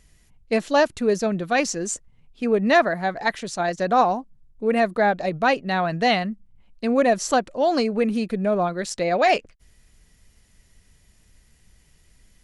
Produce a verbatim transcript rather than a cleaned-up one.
If left to his own devices, he would never have exercised at all, would have grabbed a bite now and then, and would have slept only when he could no longer stay awake.